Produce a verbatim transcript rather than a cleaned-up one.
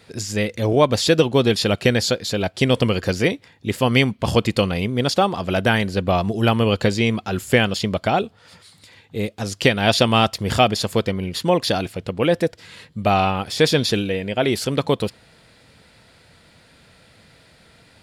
זה אירוע בסדר גודל של הכנס, של הקינות המרכזי, לפעמים פחות עיתונאים מן הסתם, אבל עדיין זה באולם המרכזי עם אלפי אנשים בקהל. אז כן, היה שם תמיכה בשפות ימין לשמאל, כשא' הייתה בולטת, בששן של נראה לי עשרים דקות או